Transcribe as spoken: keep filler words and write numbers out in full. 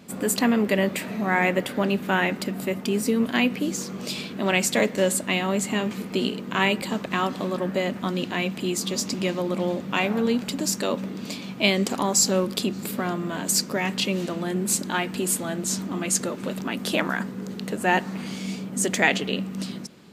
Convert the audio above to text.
This time I'm going to try the twenty-five to fifty zoom eyepiece, and when I start this I always have the eye cup out a little bit on the eyepiece just to give a little eye relief to the scope and to also keep from uh, scratching the lens, eyepiece lens on my scope with my camera, because that is a tragedy.